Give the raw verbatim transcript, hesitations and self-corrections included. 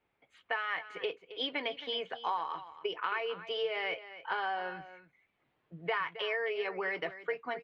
that it, even if he's off, the idea of that area where the frequency